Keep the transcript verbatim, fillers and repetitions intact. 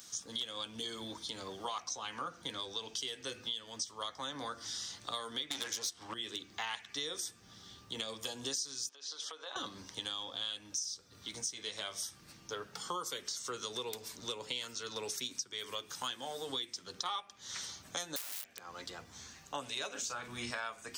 you know, a new, you know, rock climber, you know, a little kid that, you know, wants to rock climb, or, or maybe they're just really active, you know, then this is, this is for them, you know, and you can see they have, they're perfect for the little, little hands or little feet to be able to climb all the way to the top and then back down again. On the other side, we have the